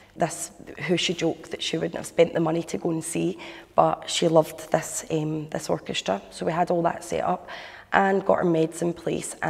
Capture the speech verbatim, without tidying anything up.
This, who she joked that she wouldn't have spent the money to go and see, but she loved this, um, this orchestra. So we had all that set up and got our meds in place.